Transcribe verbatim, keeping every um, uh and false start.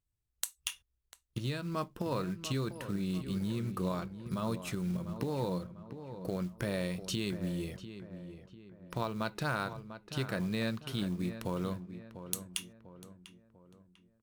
Yen mapol tye otwi inyim got ma ocung mabor kun pee tye i wiye. Pol matar tye ka nen ki i wi polo.